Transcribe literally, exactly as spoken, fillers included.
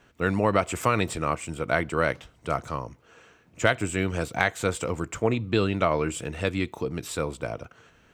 Learn more about your financing options at ag direct dot com. TractorZoom has access to over twenty billion dollars in heavy equipment sales data.